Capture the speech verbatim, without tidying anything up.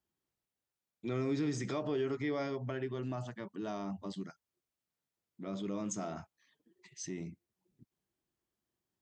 No es muy sofisticado, pero yo creo que va a valer igual más la, cap- la basura. La basura avanzada. Sí.